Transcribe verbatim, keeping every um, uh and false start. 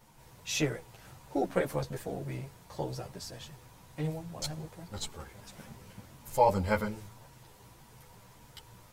share it. Who will pray for us before we close out this session? Anyone want to have a prayer? Let's pray. Let's pray. Father in heaven,